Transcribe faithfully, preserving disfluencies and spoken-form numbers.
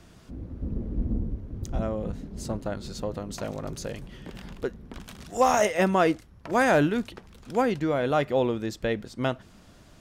I know sometimes it's hard to understand what I'm saying, but why am I? Why I look? Why do I like all of these babies, man?